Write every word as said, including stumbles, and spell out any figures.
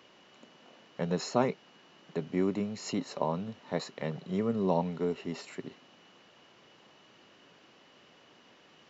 and the site the building sits on has an even longer history